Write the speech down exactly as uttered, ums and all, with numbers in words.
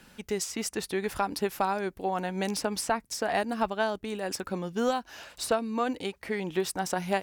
i det sidste stykke frem til Farøbroerne, men som sagt, så er den havarerede bil altså kommet videre, så mon ikke køen løsner sig her